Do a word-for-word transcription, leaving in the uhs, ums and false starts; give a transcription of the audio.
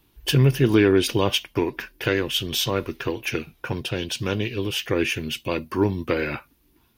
Timothy Leary's last book, "Chaos and Cyberculture", contains many illustrations by Brummbaer.